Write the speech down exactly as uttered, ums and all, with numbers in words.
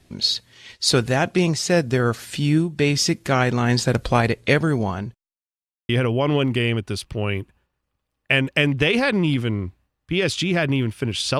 So that being said, there are a few basic guidelines that apply to everyone. You had a one one game at this point, and and they hadn't even, P S G hadn't even finished